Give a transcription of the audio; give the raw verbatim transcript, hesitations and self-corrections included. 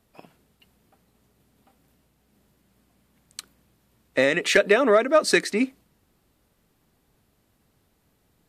And it shut down right about sixty.